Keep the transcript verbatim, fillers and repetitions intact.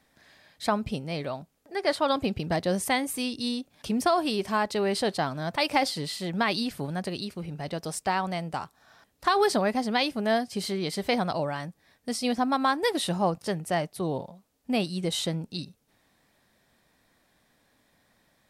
商品内容。那个化妆品品牌就是 三 C 一 Kim So-hee 他这位社长呢，他一开始是卖衣服，那这个衣服品牌叫做 Style Nanda。 他为什么会开始卖衣服呢？其实也是非常的偶然，那是因为他妈妈那个时候正在做内衣的生意。